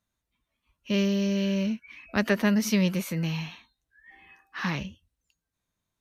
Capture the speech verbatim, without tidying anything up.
へえ、また楽しみですね。はい。